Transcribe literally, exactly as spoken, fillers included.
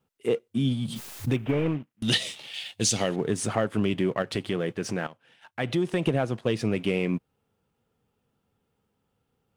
it, the game, it's hard. It's hard for me to articulate this now. I do think it has a place in the game.